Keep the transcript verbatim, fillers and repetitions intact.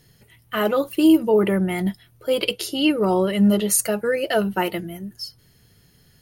Adolphe Vorderman played a key role in the discovery of vitamins.